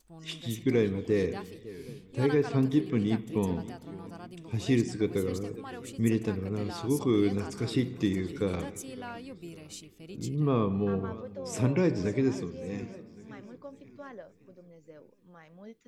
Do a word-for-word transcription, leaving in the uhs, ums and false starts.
しちじぐらいまで大概さんじゅっぷんにいっぽん走る姿が見れたのがすごく懐かしいっていうか、今はもうサンライズだけですもんね。